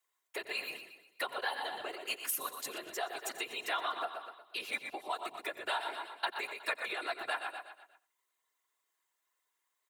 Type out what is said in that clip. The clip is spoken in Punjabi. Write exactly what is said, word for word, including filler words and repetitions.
ਕਦੇ ਕਮਰਾ ਨੰਬਰ ਇੱਕ ਸੌ ਚੁਰੰਜਾ ਵਿੱਚ ਨਹੀਂ ਜਾਵਾਂਗਾ। ਇਹ ਬਹੁਤ ਗੰਦਾ ਹੈ ਅਤੇ ਘਟੀਆ ਲੱਗਦਾ ਹੈ।